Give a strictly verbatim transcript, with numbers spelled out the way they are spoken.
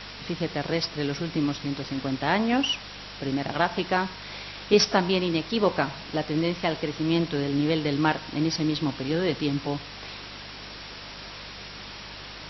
superficie terrestre en los últimos ciento cincuenta años, primera gráfica. Es también inequívoca la tendencia al crecimiento del nivel del mar en ese mismo periodo de tiempo.